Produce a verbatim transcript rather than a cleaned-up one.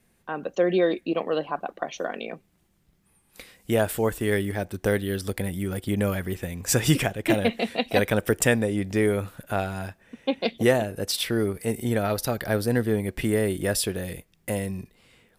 Um, but third year, you don't really have that pressure on you. Yeah, fourth year, you have the third years looking at you like you know everything. So you gotta kind of you gotta kind of pretend that you do. Uh, yeah, that's true. And you know, I was talking, I was interviewing a P A yesterday, and